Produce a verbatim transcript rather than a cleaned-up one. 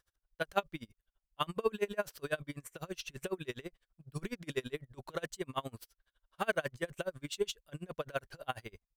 तथापि आंबवलेल्या सोयाबीनसह शिजवलेले धुरी दिलेले डुकराचे मांस हा राज्याचा विशेष अन्नपदार्थ आहे.